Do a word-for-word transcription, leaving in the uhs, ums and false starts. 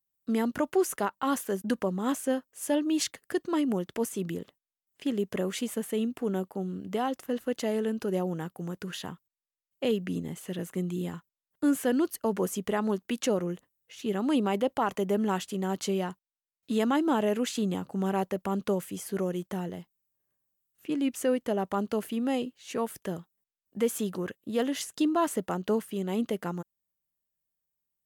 Mi-am propus ca astăzi, după masă, să-l mișc cât mai mult posibil. Filip reuși să se impună cum de altfel făcea el întotdeauna cu mătușa. Ei bine, se răzgândi ea, însă nu-ți obosi prea mult piciorul și rămâi mai departe de mlaștina aceea. E mai mare rușinea cum arată pantofii surorii tale. Filip se uită la pantofii mei și oftă. Desigur, el își schimbase pantofii înainte ca mă...